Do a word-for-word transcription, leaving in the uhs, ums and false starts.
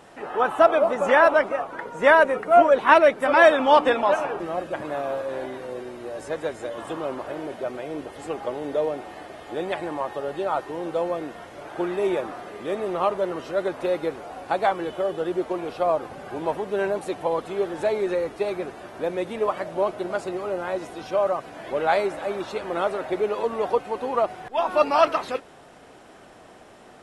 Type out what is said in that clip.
والسبب في زياده زياده سوء الحاله الاجتماعي للمواطن المصري. النهارده احنا الاساتذه الزملاء المحامين متجمعين بخصوص القانون دون، لان احنا معترضين على القانون دون كليا، لان النهارده انا مش راجل تاجر هاجي اعمل اقرار ضريبي كل شهر والمفروض ان انا امسك فواتير زي زي التاجر. لما يجي لي واحد موكل مثلا يقول انا عايز استشاره ولا عايز اي شيء من هذا القبيل اقول له خد فاتوره. واقفه النهارده عشان